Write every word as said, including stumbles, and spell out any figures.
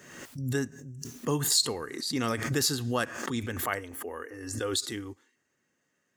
the both stories, you know, like this is what we've been fighting for, is those two